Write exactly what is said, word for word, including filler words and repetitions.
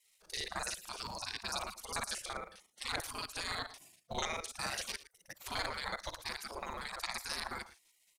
Okay, also ich brauche noch eine Person zusätzlich dann Teilvorträge und äh, ich habe vorher mal geguckt, der hat auch noch eine Teilvorträge